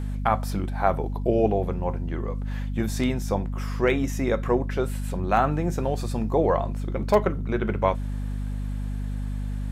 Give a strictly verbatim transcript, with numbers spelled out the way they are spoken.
absolute havoc all over Northern Europe. You've seen some crazy approaches, some landings, and also some go-arounds. We're going to talk a little bit about